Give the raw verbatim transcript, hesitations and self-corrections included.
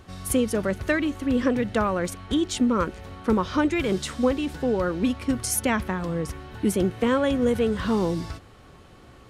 saves over three thousand three hundred dollars each month from one hundred twenty-four recouped staff hours using Valet Living Home.